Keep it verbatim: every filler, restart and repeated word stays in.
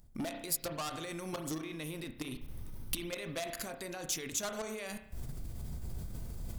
ਮੈਂ ਇਸ ਤਬਾਦਲੇ ਨੂੰ ਮਨਜ਼ੂਰੀ ਨਹੀਂ ਦਿੱਤੀ। ਕੀ ਮੇਰੇ ਬੈਂਕ ਖਾਤੇ ਨਾਲ ਛੇੜਛਾੜ ਹੋਈ ਹੈ?